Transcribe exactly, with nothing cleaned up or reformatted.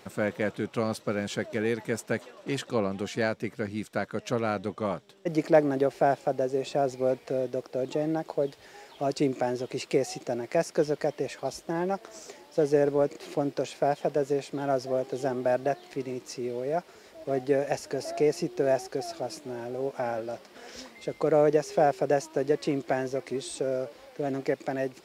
A felkeltő transzparensekkel érkeztek, és kalandos játékra hívták a családokat. Egyik legnagyobb felfedezés az volt doktor Jane-nek, hogy a csimpánzok is készítenek eszközöket és használnak. Ez azért volt fontos felfedezés, mert az volt az ember definíciója, hogy eszközkészítő, eszközhasználó állat. És akkor, ahogy ezt felfedezte, hogy a csimpánzok is tulajdonképpen egy